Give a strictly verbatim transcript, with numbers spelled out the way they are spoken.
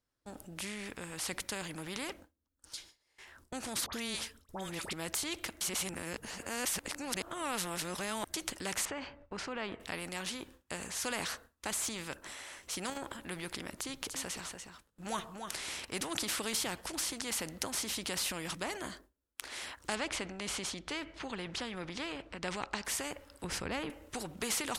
du euh, secteur immobilier. On construit en mur climatique. C'est une, euh, oh, je, je réentite l'accès au soleil, à l'énergie euh, solaire passive. Sinon, le bioclimatique, ça sert, ça sert moins, moins. Et donc, il faut réussir à concilier cette densification urbaine avec cette nécessité pour les biens immobiliers d'avoir accès au soleil pour baisser leur